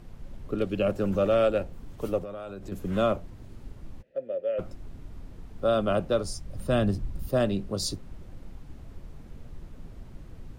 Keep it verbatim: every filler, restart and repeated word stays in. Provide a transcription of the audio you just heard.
كل بدعة ضلالة، كل ضلالة في النار. أما بعد، فمع الدرس الثاني الثاني والست